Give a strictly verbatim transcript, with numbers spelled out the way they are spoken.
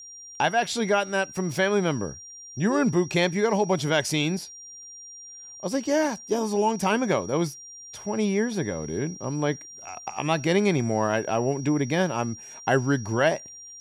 I've actually gotten that from a family member. You were in boot camp. You got a whole bunch of vaccines. I was like, yeah, yeah, that was a long time ago. That was twenty years ago, dude. I'm like, I'm not getting any more. I, I won't do it again. I'm, I regret